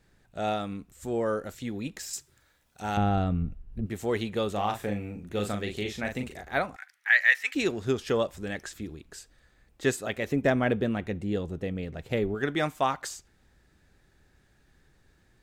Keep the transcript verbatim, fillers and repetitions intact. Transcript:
um, for a few weeks um, before he goes off and goes on vacation. I think I don't. I, I think he'll he'll show up for the next few weeks. Just like I think that might have been like a deal that they made. Like, hey, we're gonna be on Fox.